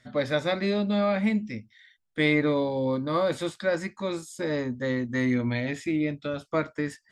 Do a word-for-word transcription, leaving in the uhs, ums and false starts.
Pues ha salido nueva gente, pero no, esos clásicos eh, de, de Diomedes sí en todas partes.